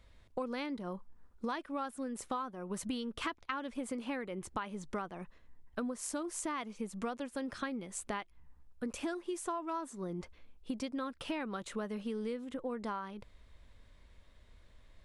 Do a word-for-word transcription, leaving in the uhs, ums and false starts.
Orlando, like Rosalind's father, was being kept out of his inheritance by his brother, and was so sad at his brother's unkindness that, until he saw Rosalind, he did not care much whether he lived or died.